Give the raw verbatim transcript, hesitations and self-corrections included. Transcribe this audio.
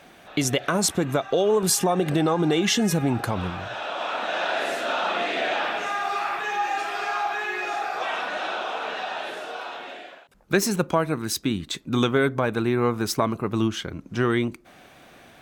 is the aspect that all of Islamic denominations have in common. This is the part of the speech delivered by the leader of the Islamic Revolution during